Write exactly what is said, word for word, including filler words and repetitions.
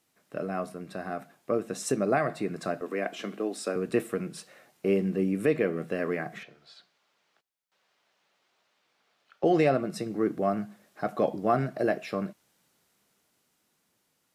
that allows them to have both a similarity in the type of reaction but also a difference in the vigour of their reactions. All the elements in group one have got one electron